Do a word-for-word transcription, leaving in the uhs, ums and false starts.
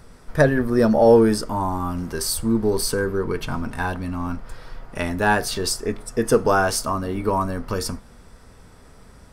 Competitively, I'm always on the Swooble server, which I'm an admin on, and that's just, it's, it's a blast on there. You go on there and play some